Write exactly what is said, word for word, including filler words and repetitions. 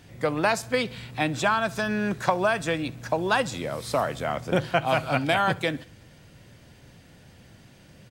Gillespie and Jonathan Collegio, Collegio sorry, Jonathan, of American